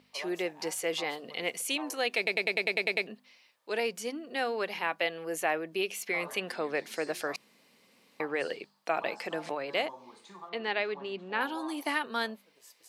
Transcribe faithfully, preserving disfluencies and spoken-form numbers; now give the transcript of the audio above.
intuitive decision, and it seemed like a... What I didn't know would happen was I would be experiencing COVID for the first time. I really thought I could avoid it, and that I would need not only that month,